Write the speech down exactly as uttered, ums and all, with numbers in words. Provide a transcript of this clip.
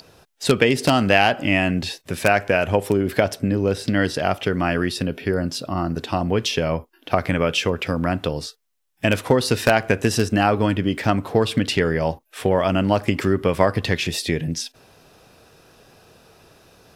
So based on that and the fact that hopefully we've got some new listeners after my recent appearance on the Tom Woods Show talking about short-term rentals, and of course the fact that this is now going to become course material for an unlucky group of architecture students,